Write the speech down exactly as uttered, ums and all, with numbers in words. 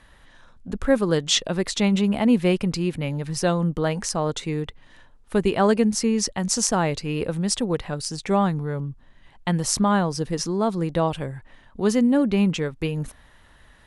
the privilege of exchanging any vacant evening of his own blank solitude for the elegancies and society of Mister Woodhouse's drawing-room, and the smiles of his lovely daughter, was in no danger of being